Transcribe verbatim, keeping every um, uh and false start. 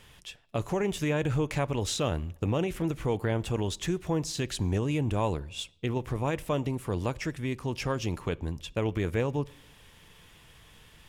According to the Idaho Capital Sun, the money from the program totals two point six million dollars. It will provide funding for electric vehicle charging equipment that will be available